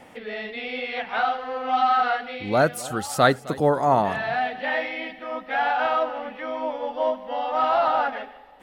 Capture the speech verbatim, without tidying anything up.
Let's recite the Quran.